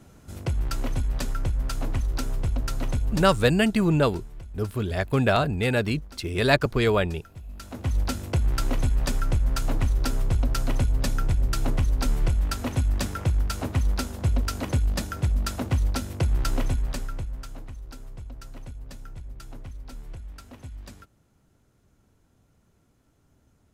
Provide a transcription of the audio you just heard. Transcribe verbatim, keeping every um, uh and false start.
నా వెన్నంటి ఉన్నావు, నువ్వు లేకుండా నేనది చేయలేకపోయేవాణ్ణి.